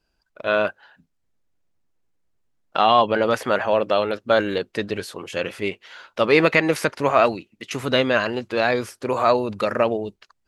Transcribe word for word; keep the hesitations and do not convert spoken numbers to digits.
اه. اه انا بسمع الحوار ده، والناس بقى اللي بتدرس ومش عارف ايه. طب ايه مكان نفسك تروحه قوي، بتشوفه دايما على النت عايز تروحه قوي وتجربه وت...